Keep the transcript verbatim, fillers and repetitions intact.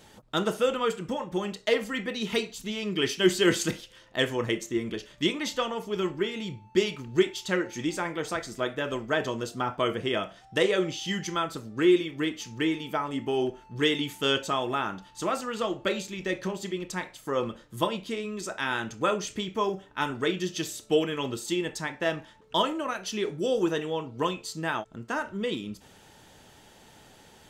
And the third and most important point, everybody hates the English. No, seriously, everyone hates the English. The English start off with a really big, rich territory. These Anglo-Saxons, like they're the red on this map over here, they own huge amounts of really rich, really valuable, really fertile land. So as a result, basically, they're constantly being attacked from Vikings and Welsh people, and raiders just spawn in on the scene, attack them. I'm not actually at war with anyone right now, and that means...